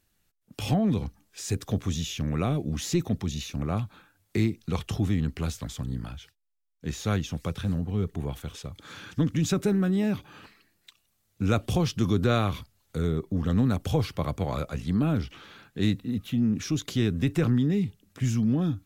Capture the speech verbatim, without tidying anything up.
prendre cette composition-là ou ces compositions-là et leur trouver une place dans son image. Et ça, ils ne sont pas très nombreux à pouvoir faire ça. Donc, d'une certaine manière, l'approche de Godard, euh, ou la non-approche par rapport à, à l'image, est, est une chose qui est déterminée, plus ou moins,